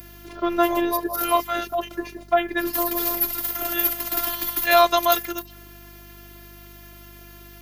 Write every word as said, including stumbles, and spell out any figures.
Önden girişte olmaya başlayayım. Ben gidelim. Ya adam arkadaş.